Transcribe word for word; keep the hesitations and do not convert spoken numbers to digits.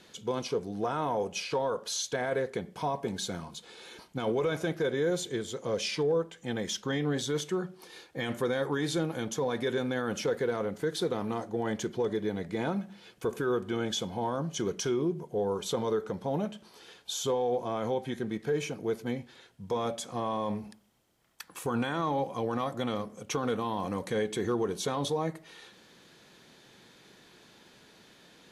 a bunch of loud, sharp, static, and popping sounds. Now, what I think that is, is a short in a screen resistor, and for that reason, until I get in there and check it out and fix it, I'm not going to plug it in again for fear of doing some harm to a tube or some other component. So I hope you can be patient with me, but um, for now, uh, we're not going to turn it on, okay, to hear what it sounds like.